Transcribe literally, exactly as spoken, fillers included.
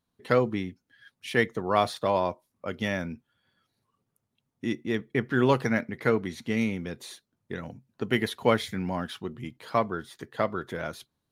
Kobe shake the rust off again. If, if you're looking at Nakobe's game, it's, you know, the biggest question marks would be cupboards, the coverage aspect.